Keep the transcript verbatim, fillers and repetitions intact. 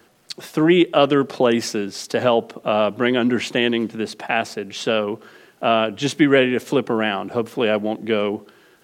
three other places to help uh, bring understanding to this passage. So uh, just be ready to flip around. Hopefully I won't go